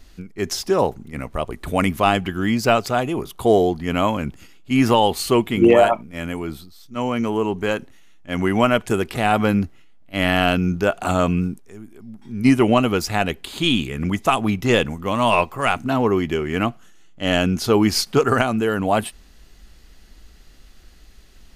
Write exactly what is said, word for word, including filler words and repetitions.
it's still, you know, probably twenty-five degrees outside. It was cold, you know, and he's all soaking yeah. wet, and it was snowing a little bit. And we went up to the cabin, and um, neither one of us had a key, and we thought we did. And we're going, oh, crap, now what do we do, you know? And so we stood around there and watched